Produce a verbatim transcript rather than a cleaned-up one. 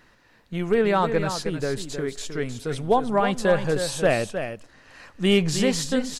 You really you are really going to see those two extremes. extremes. As one, As one writer has said, said the existence